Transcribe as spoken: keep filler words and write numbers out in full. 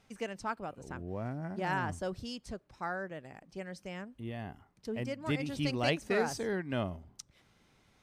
he's going to talk about this time. Wow. Yeah, so he took part in it. Do you understand? Yeah. So he and did more did interesting he like things for this us. Or no?